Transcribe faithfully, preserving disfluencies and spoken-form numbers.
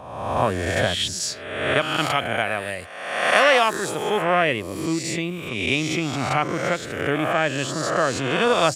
Oh, yes. Yep, I'm talking about L A. L A offers the full variety of a food scene, from game-changing taco trucks to thirty-five Michelin stars. And you know the